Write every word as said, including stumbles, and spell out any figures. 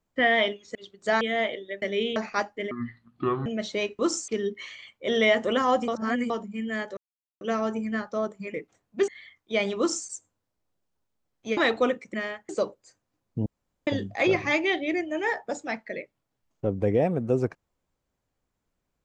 اللي مش بتزعق، اللي مثالية حد اللي بتعمل مشاكل. بص ال- اللي هتقول لها اقعدي هتقعد هنا، تقول لها اقعدي هنا هتقعد هنا. بس يعني بص، يعني ما يقولك كده بالظبط. مم. اي طب حاجة غير ان انا بسمع الكلام. طب ده جامد ده، ذكاء.